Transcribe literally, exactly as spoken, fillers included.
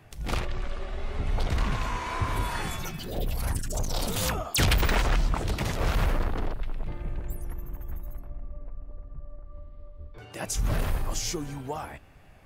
That's right. I'll show you why.